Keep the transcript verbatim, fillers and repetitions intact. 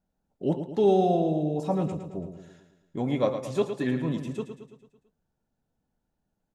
옷도 사면 좋고, 여기가 디저트 일본이 디저트